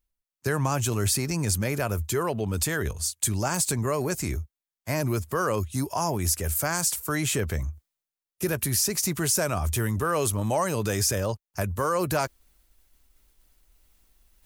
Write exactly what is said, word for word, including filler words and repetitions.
Their modular seating is made out of durable materials to last and grow with you. And with Burrow, you always get fast, free shipping. Get up to sixty percent off during Burrow's Memorial Day sale at burrow dot com.